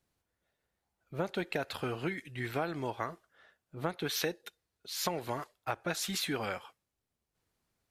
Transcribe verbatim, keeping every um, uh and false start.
vingt-quatre rue du Val Morin, vingt-sept, cent vingt à Pacy-sur-Eure